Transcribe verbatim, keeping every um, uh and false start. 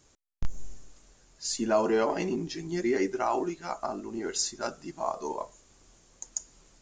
Si laureò in ingegneria idraulica all'Università di Padova.